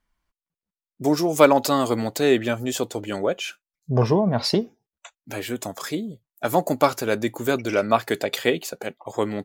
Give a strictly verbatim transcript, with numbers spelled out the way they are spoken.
Bonjour Valentin Remontet et bienvenue sur Tourbillon Watch. Bonjour, merci. Bah, je t'en prie. Avant qu'on parte à la découverte de la marque que tu as créée, qui s'appelle Remontet,